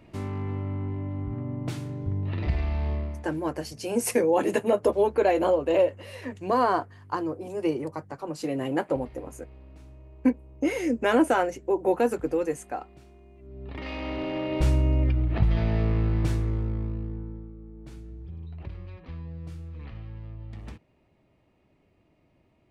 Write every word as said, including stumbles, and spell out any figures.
だもう私人生終わりだなと思うくらいなので、まあ、あの犬でよかったかもしれないなと思ってます。奈々さん、ご家族どうですか？